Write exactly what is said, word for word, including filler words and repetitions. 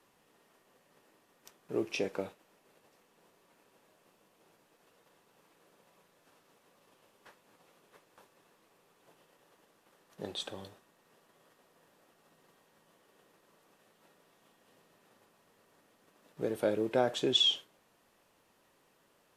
Root checker. Install. Verify root access.